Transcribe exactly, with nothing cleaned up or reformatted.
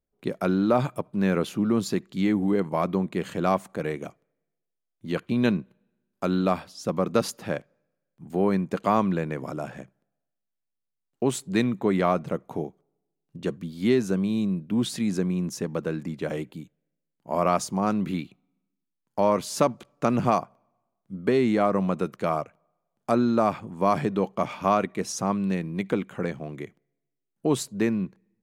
کہ اللہ اپنے رسولوں سے کیے ہوئے وعدوں کے خلاف کرے گا۔ یقیناً اللہ زبردست ہے، وہ انتقام لینے والا ہے۔ اس دن کو یاد رکھو جب یہ زمین دوسری زمین سے بدل دی جائے گی اور آسمان بھی، اور سب تنہا بے یار و مددگار اللہ واحد و قہار کے سامنے نکل کھڑے ہوں گے۔ اس دن